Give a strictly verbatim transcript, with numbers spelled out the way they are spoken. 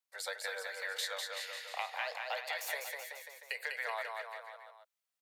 like here. So I, I, I do think it could be on.